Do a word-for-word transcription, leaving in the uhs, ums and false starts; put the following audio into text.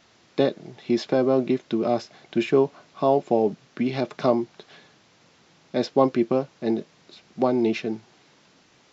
that his farewell gift to us to show how far we have come as one people and one nation